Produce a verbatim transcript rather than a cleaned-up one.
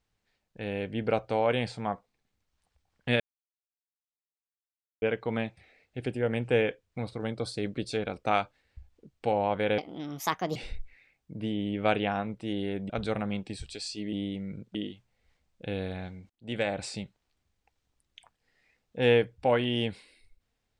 eh, vibratoria, insomma, eh, vedere come effettivamente uno strumento semplice in realtà può avere un sacco di, di varianti e di aggiornamenti successivi di, eh, diversi. E poi